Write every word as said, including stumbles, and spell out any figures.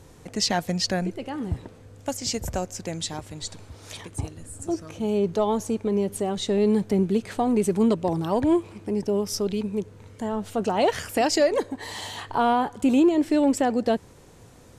Das Schaufenster. Bitte, gerne. Was ist jetzt da zu dem Schaufenster Spezielles zu sagen? Okay, da sieht man jetzt sehr schön den Blickfang, diese wunderbaren Augen, wenn ich da so die mit der Vergleich, sehr schön. Äh, die Linienführung sehr gut